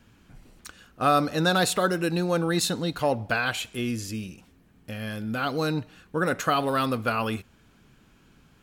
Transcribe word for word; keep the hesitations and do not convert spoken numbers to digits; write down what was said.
Um, and then I started a new one recently called Bash A Z. And that one, we're going to travel around the valley.